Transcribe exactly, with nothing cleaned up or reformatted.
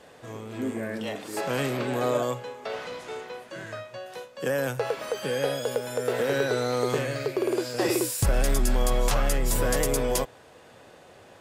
Yeah. Same world. Yeah, yeah, yeah. Same old, same old.